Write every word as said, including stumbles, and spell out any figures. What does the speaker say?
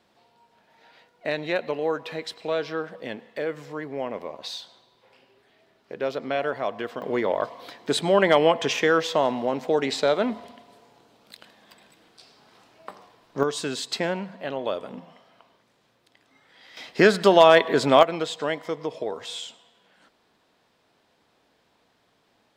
And yet the Lord takes pleasure in every one of us. It doesn't matter how different we are. This morning I want to share Psalm one forty-seven, verses ten and eleven. His delight is not in the strength of the horse,